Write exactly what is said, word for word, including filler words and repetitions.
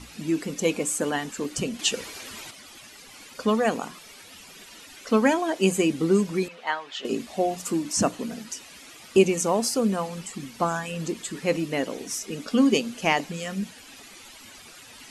you can take a cilantro tincture. Chlorella. Chlorella is a blue-green algae whole food supplement. It is also known to bind to heavy metals, including cadmium,